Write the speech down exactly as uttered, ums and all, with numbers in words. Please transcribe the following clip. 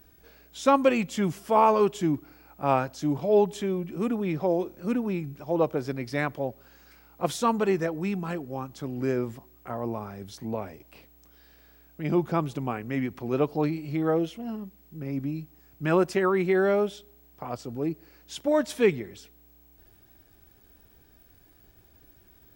Somebody to follow, to uh, to hold to. Who do we hold? Who do we hold up as an example of somebody that we might want to live our lives like? I mean, who comes to mind? Maybe political heroes? Well, maybe. Military heroes? Possibly. Sports figures?